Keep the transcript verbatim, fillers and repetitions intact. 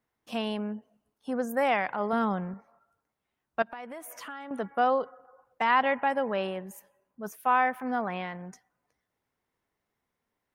came, he was there alone. But by this time the boat, battered by the waves, was far from the land.